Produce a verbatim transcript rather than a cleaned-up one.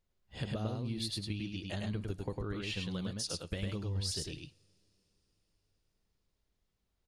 Hebbal used to be the end of the corporation limits of Bangalore City.